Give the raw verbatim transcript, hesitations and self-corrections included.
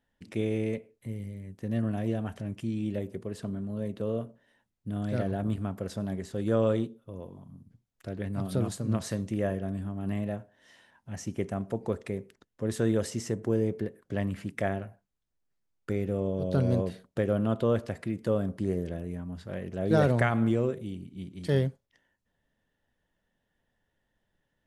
que eh, tener una vida más tranquila y que por eso me mudé y todo, no era Claro, la misma persona que soy hoy, o tal vez no, no, no absolutamente. sentía de la misma manera. Así que tampoco es que, por eso digo, sí se puede pl- planificar, Totalmente. pero, pero no todo está escrito en piedra, digamos. Eh, La vida es Claro, cambio y, y- sí. y-